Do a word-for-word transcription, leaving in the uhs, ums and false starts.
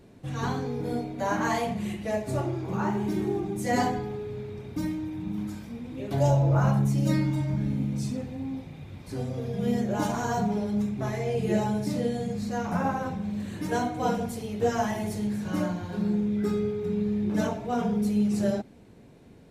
ทางเมื่อตายก็ทนไว้ทุกเจ็บอยู่กับรักที่ฉันทุกเวลาหมดไปอย่างช้าช้านับวันที่ได้เธอขาดนับวันที่เธอ